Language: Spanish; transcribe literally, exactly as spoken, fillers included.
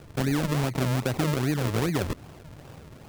mediante la transmutación de bienes de ellas.